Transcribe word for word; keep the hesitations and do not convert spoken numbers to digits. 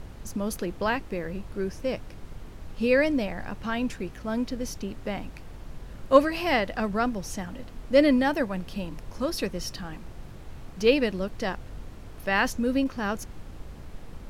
mostly blackberry, grew thick. Here and there a pine tree clung to the steep bank. Overhead a rumble sounded. Then another one came, closer this time. David looked up. Fast-moving clouds